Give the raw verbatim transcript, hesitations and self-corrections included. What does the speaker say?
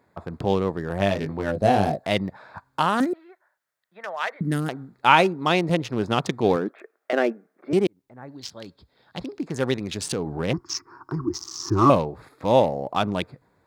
off and pull it over your head and wear that. And I, you know, I did not, I, my intention was not to gorge, and I did it, and I was like, I think because everything is just so rich, I was so full on like